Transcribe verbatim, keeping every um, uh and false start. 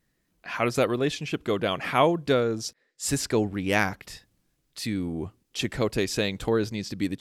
How does that relationship go down? How does Sisko react to Chakotay saying Torres needs to be the